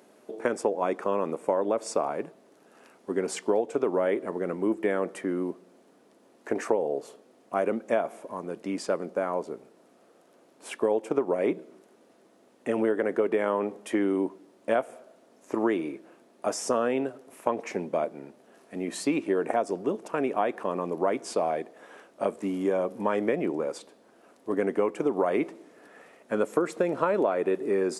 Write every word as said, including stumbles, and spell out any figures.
pencil icon on the far left side. We're going to scroll to the right and we're going to move down to Controls, item F on the D seven thousand. Scroll to the right and we're going to go down to F three, Assign Function button. And you see here it has a little tiny icon on the right side of the uh, My Menu list. We're going to go to the right, and the first thing highlighted is